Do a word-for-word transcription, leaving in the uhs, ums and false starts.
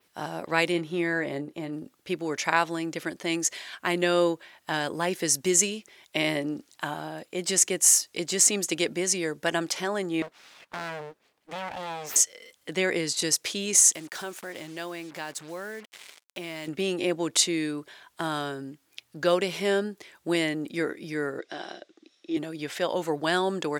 uh, right in here, and, and people were traveling, different things. I know uh, life is busy, and uh, it just gets, it just seems to get busier. But I'm telling you, um, there is, there is just peace and comfort in knowing God's word and being able to um, go to Him when you're you're. Uh, you know, you feel overwhelmed or